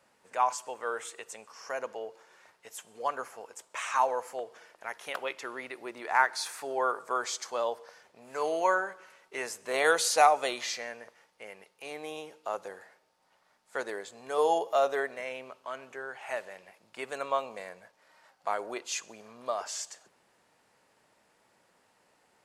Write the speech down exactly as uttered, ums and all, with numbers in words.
The gospel verse, it's incredible. It's wonderful. It's powerful. And I can't wait to read it with you. Acts four, verse twelve. Nor is there salvation in any other. For there is no other name under heaven given among men by which we must